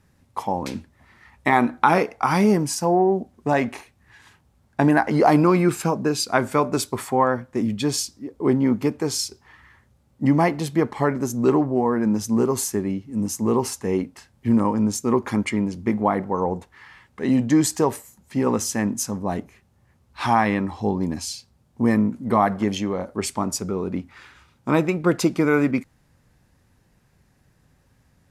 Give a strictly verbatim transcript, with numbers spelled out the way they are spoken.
calling. And I I am so like, I mean, I, I know you felt this, I've felt this before, that you just, when you get this, you might just be a part of this little ward in this little city, in this little state, you know, in this little country, in this big wide world, but you do still feel a sense of like high in holiness when God gives you a responsibility. And I think particularly because